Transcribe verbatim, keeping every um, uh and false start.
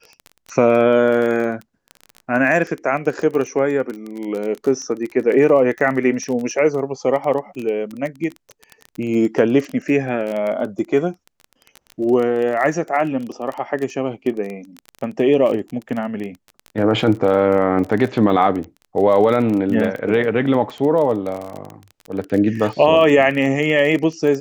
ف انا عارف انت عندك خبرة شوية بالقصة دي كده، ايه رأيك اعمل ايه؟ مش مش عايز اروح بصراحة، اروح لمنجد يكلفني فيها قد كده، وعايز اتعلم بصراحة حاجة شبه كده يعني. فانت ايه رأيك ممكن اعمل ايه؟ يا باشا انت انت جيت في ملعبي. هو اولا ال- يا الر- الرجل مكسوره ولا ولا التنجيد بس اه ولا؟ يعني هي ايه، بص هي